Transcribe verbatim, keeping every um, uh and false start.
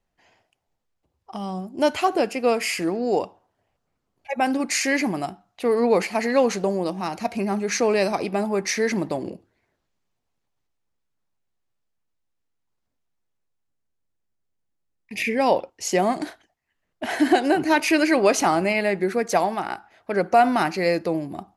哦，那它的这个食物，它一般都吃什么呢？就是如果是它是肉食动物的话，它平常去狩猎的话，一般会吃什么动物？吃肉，行。那它吃的是我想的那一类，比如说角马或者斑马这类的动物吗？